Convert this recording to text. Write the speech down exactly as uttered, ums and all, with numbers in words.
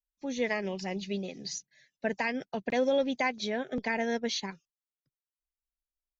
pujaran els anys vinents, per tant el preu de l'habitatge encara ha de baixar.